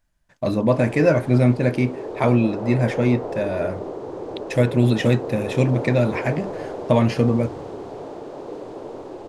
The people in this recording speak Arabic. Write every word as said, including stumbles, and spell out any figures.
اظبطها كده. بعد كده زي ما قلت لك ايه، حاول اديلها شويه آه، شويه رز، شويه آه، شوربه كده ولا حاجه. طبعا الشوربه بقى